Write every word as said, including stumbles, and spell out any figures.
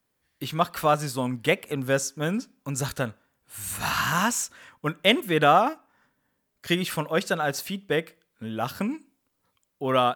ich mache quasi so ein Gag-Investment und sag dann, was? Und entweder kriege ich von euch dann als Feedback ein Lachen oder